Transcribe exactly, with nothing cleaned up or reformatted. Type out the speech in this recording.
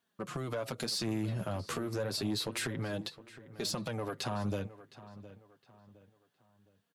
prove efficacy, uh, prove that it's a useful treatment, is something over time that